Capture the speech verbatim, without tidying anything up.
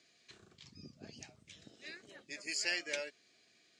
Did he say that?